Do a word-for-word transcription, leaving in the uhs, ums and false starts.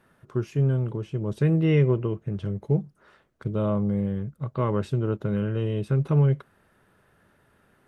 볼 수 있는 곳이 뭐 샌디에고도 괜찮고, 그 다음에 아까 말씀드렸던 엘에이 산타모니카